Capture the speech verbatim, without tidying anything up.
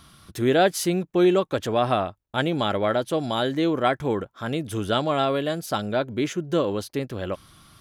पृथ्वीराज सिंग पयलो कचवाहा, आनी मारवाडाचो मालदेव राठोड हांणी झुजा मळावेल्यान सांगाक बेशुध्द अवस्थेंत व्हेलो.